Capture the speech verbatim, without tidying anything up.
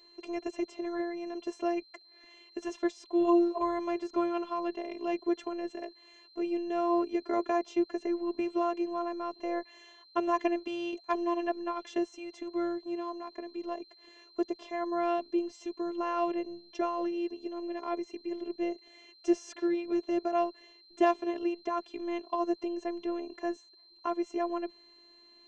looking at this itinerary and I'm just like, is this for school or am I just going on holiday? Like, which one is it? But you know, your girl got you because I will be vlogging while I'm out there. I'm not going to be, I'm not an obnoxious YouTuber, you know, I'm not going to be like with the camera being super loud and jolly, you know, I'm going to obviously be a little bit discreet with it, but I'll definitely document all the things I'm doing because obviously I want to